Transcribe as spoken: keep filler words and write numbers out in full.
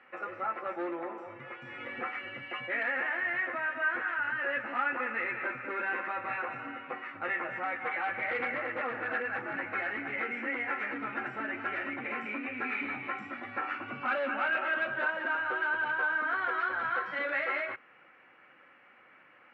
सब साफ साफ बोलो। हे बाबा अरे भांगने कस्तूरा बाबा अरे नशा किया गहरी रे जो अरे नशा किया रे गहरी रे अगर मैं नशा किया रे गहरी अरे भर भर चला